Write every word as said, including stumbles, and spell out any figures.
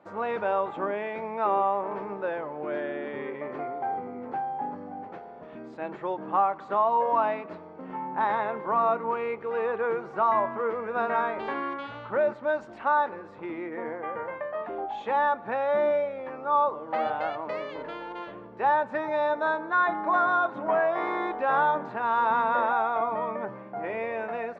Sleigh bells ring on their way. Central Park's all white, and Broadway glitters all through the night. Christmas time is here, champagne all around, dancing in the nightclubs way downtown. In this